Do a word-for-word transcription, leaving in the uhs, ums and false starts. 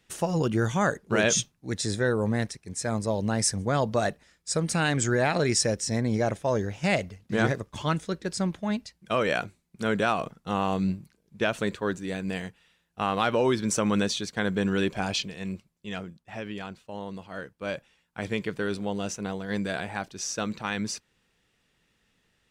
followed your heart, which, right. which is very romantic and sounds all nice and well, but sometimes reality sets in and you got to follow your head. Did yeah. you have a conflict at some point? Oh yeah, no doubt. Um, definitely towards the end there. Um, I've always been someone that's just kind of been really passionate and, you know, heavy on following the heart. But I think if there was one lesson I learned, that I have to sometimes